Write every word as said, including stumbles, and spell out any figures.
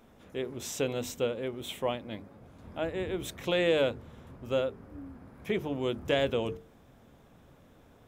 It was sinister, it was frightening. Uh, it, it was clear that people were dead or